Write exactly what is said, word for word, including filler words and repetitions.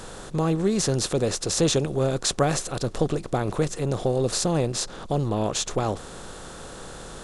My reasons for this decision were expressed at a public banquet in the Hall of Science on March twelfth.